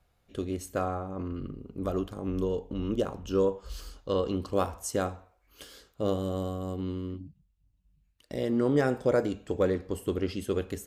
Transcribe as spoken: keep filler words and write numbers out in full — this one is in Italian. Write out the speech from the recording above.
che sta um, valutando un viaggio uh, in Croazia. Um, e non mi ha ancora detto qual è il posto preciso perché